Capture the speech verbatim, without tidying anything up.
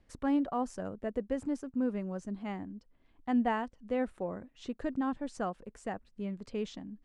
explained also that the business of moving was in hand, and that, therefore, she could not herself accept the invitation,